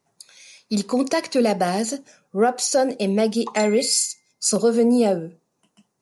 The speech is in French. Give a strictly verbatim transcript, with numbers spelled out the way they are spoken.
Ils contactent la base, Robson et Maggie Harris sont revenus à eux.